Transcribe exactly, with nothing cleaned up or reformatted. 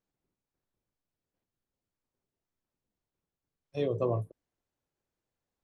ايوه طبعا.